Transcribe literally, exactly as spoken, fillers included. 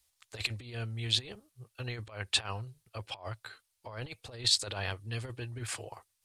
They can be a museum, a nearby town, a park, or any place that I have never been before.